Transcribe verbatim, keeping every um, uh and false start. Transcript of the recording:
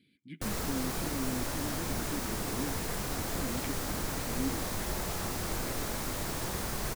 Du coup,